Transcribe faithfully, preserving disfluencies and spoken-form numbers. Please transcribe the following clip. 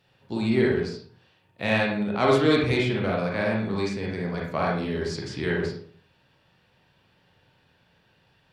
years. And I was really patient about it. Like, I hadn't released anything in like five years, six years.